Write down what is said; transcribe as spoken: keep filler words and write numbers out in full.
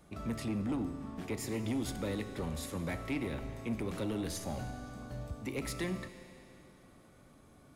Methylene blue gets reduced by electrons from bacteria into a colorless form. The extent